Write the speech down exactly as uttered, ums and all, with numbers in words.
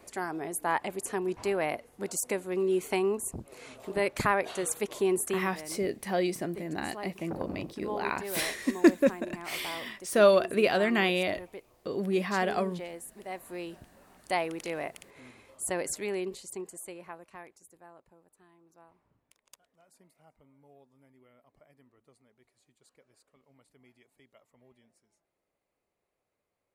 drama is that every time we do it, we're discovering new things. The characters, Vicky and Stephen. I have to tell you something that like, I think will make you laugh. It, so the other night, we had a... with every day we do it. So it's really interesting to see how the characters develop over time as well. That, that seems to happen more than anywhere up at Edinburgh, doesn't it? Because you just get this kind of almost immediate feedback from audiences.